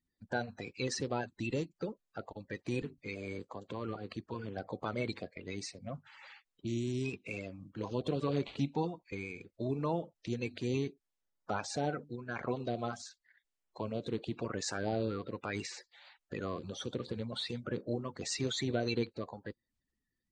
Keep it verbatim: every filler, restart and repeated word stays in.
Dante, ese va directo a competir eh, con todos los equipos en la Copa América, que le dicen, ¿no? Y eh, los otros dos equipos, eh, uno tiene que pasar una ronda más con otro equipo rezagado de otro país, pero nosotros tenemos siempre uno que sí o sí va directo a competir.